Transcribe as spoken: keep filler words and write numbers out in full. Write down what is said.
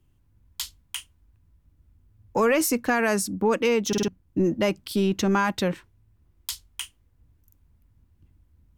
Oresi karas boɗeejum ɗakki tumatir.